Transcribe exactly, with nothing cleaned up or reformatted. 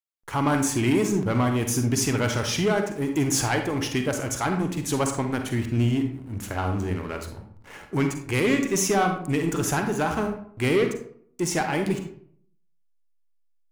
kann man es lesen, wenn man jetzt ein bisschen recherchiert. In Zeitungen steht das als Randnotiz, sowas kommt natürlich nie im Fernsehen oder so. Und Geld ist ja eine interessante Sache. Geld ist ja eigentlich